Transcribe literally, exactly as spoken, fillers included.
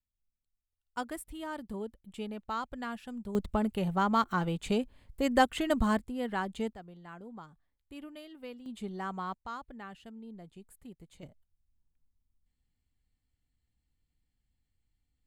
અગસ્થીયાર ધોધ, જેને પાપનાશમ ધોધ પણ કહેવામાં આવે છે, તે દક્ષિણ ભારતીય રાજ્ય તમિલનાડુમાં તિરુનેલવેલી જિલ્લામાં પાપનાશમની નજીક સ્થિત છે.